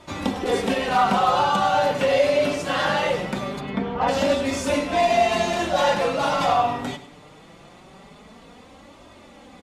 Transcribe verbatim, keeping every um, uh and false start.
It's been a hard day's night. I should be sleeping like a log.